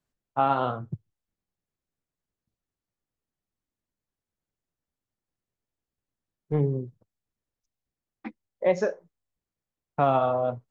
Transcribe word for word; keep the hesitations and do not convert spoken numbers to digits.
हाँ हम्म ऐसा हाँ